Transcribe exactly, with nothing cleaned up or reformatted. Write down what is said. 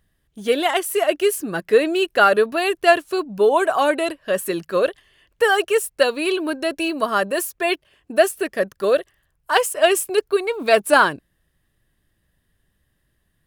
ییٚلہ اسہ أکس مقٲمی کارٕبارٕ طرفہٕ بوڈ آرڈر حٲصل کوٚر تہٕ أکس طویل مدتی معاہدس پیٹھ دستخط کوٚر، أسۍ ٲسۍ نہٕ کنہ وٮ۪ژان۔